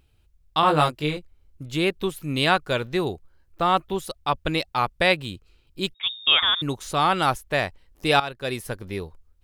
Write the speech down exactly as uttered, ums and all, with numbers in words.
हालां-के जे तुस नेहा करदे ओ, तां तुस अपने आपै गी इक नुकसान आस्तै त्यार करी सकदे ओ।